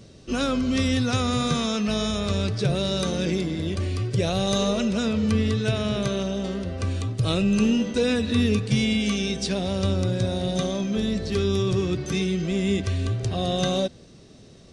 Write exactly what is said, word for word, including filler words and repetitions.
न मिलाना चाहे क्या न मिला, अंतर की छाया में ज्योति में आ